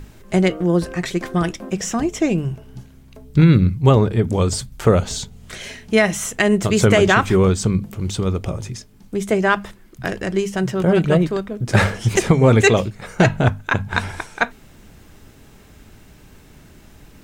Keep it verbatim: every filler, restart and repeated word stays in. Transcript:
And it was actually quite exciting. Mm, well, it was for us. Yes, and Not we so stayed much up. If you were some, from some other parties. We stayed up uh, at least until Very one o'clock, late. two o'clock. Until one o'clock.